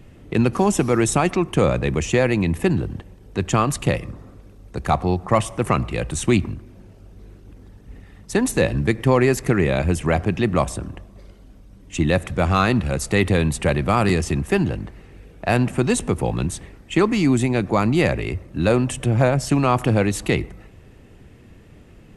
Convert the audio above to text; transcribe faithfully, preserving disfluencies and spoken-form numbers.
In the course of a recital tour they were sharing in Finland, the chance came. The couple crossed the frontier to Sweden. Since then, Victoria's career has rapidly blossomed. She left behind her state-owned Stradivarius in Finland, and for this performance, she'll be using a Guarnieri loaned to her soon after her escape.